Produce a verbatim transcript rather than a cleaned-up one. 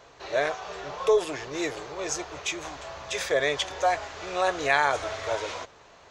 né, em todos os níveis, um executivo diferente, que está enlameado por causa disso.